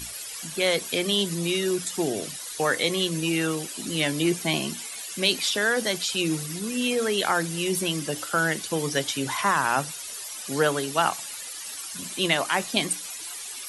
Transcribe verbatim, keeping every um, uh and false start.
get any new tool or any new, you know, new thing, make sure that you really are using the current tools that you have really well. You know, I can't